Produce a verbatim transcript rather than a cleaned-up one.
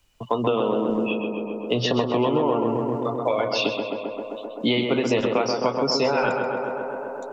Rondamos. A gente chama pelo nome, pacote. E aí, por exemplo, classificar você, ah,